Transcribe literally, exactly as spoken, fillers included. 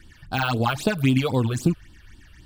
uh, watch that video or listen